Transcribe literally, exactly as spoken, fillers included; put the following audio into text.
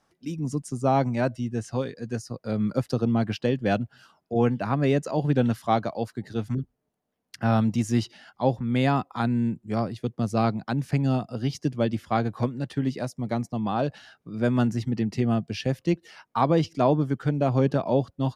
liegen sozusagen, ja, die des, heu des ähm, Öfteren mal gestellt werden. Und da haben wir jetzt auch wieder eine Frage aufgegriffen, ähm, die sich auch mehr an, ja, ich würde mal sagen, Anfänger richtet, weil die Frage kommt natürlich erstmal ganz normal, wenn man sich mit dem Thema beschäftigt. Aber ich glaube, wir können da heute auch noch